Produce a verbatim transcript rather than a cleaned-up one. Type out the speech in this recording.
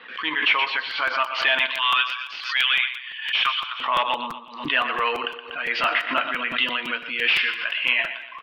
Premier Cho's exercise notwithstanding clause is really shuffling the problem down the road. Uh, he's not, not really dealing with the issue at hand.